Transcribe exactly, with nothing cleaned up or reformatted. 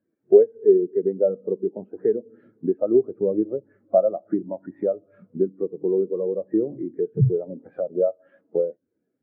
pues eh, que venga el propio consejero de Salud, Jesús Aguirre, para la firma oficial del protocolo de colaboración y que se puedan empezar ya, pues,